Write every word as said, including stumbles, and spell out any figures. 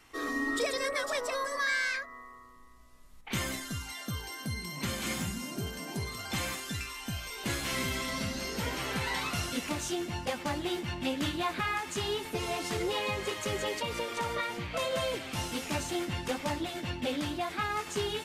真的会成功吗？一颗心有活力，美丽又好奇，四十年纪，尽情全身充满魅力。一颗心有活力，美丽又好奇。